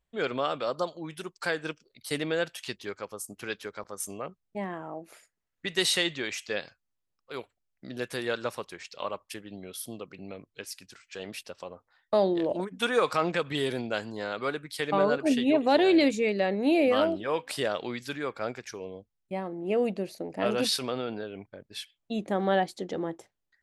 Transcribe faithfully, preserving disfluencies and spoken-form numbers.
Bilmiyorum abi. Adam uydurup kaydırıp kelimeler tüketiyor kafasını, türetiyor kafasından. Ya of. Bir de şey diyor işte. Yok, millete ya laf atıyor işte. Arapça bilmiyorsun da bilmem eski Türkçeymiş de falan. Ya, Allah. uyduruyor kanka bir yerinden ya. Böyle bir kelimeler bir Kanka şey niye yok var öyle yani. şeyler? Niye Lan ya? yok ya, uyduruyor kanka çoğunu. Ya niye uydursun kanki? Araştırmanı öneririm kardeşim. İyi tamam araştıracağım hadi.